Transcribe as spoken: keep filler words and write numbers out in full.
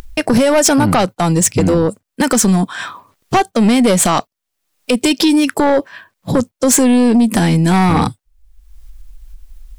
結構平和じゃなかったんですけど、うん、なんかその、パッと目でさ、絵的にこう、ほっとするみたいな、